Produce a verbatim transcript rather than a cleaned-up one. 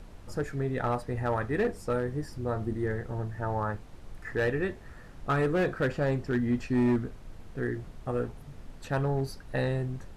Social media asked me how I did it, so this is my video on how I created it. I learnt crocheting through YouTube, through other channels, and